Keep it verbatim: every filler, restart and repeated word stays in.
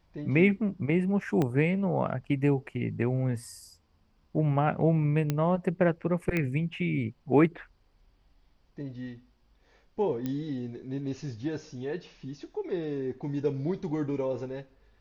Entendi. Mesmo, mesmo chovendo, aqui deu o quê? Deu uns. O, ma... o menor temperatura foi vinte e oito. Entendi. Pô, e n- nesses dias assim é difícil comer comida muito gordurosa, né?